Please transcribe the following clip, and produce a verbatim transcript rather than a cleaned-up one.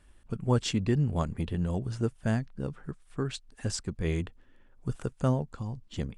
But what she didn't want me to know was the fact of her first escapade with the fellow called Jimmy.